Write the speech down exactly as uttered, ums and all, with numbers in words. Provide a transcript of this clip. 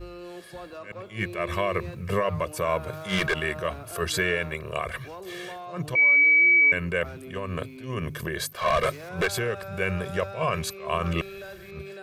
Itar har drabbats av ideliga förseningar. John Thunqvist har besökt den japanska anläggningen